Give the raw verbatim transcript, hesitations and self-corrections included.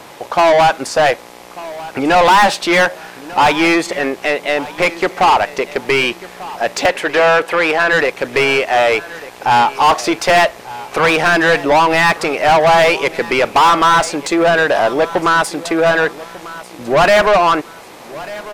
will call up and say, you know, last year I used, and, and, and pick your product. It could be a Tetradur three hundred, it could be a uh, Oxytet three hundred long-acting L A, it could be a Biomycin two hundred, a Liquimycin two hundred, whatever on